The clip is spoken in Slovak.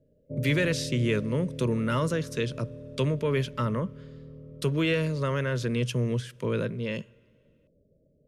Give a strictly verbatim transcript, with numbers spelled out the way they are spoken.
vybereš si jednu, ktorú naozaj chceš a tomu povieš áno, to bude znamenať, že niečomu musíš povedať nie.